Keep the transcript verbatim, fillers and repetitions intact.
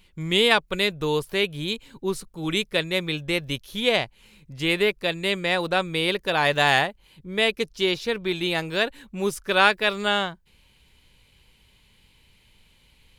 में अपने दोस्तै गी उस कुड़ी कन्नै मिलदे दिक्खियै जेह्दे कन्नै में उ'दा मेल कराए दा ऐ, में इक चेशर बिल्ली आंह्‌गर मुस्कराऽ करनां।